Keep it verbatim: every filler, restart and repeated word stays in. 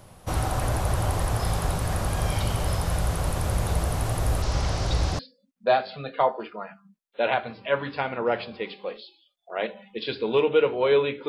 That's from the Cowper's gland. That happens every time an erection takes place. All right? It's just a little bit of oily